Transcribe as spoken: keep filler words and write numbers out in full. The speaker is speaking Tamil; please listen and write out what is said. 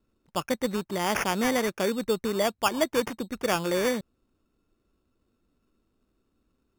பக்கத்து வீட்டுல சமையலறை கழுவு தொட்டில பல்ல தேய்ச்சி துப்பிக்கிறாங்களே.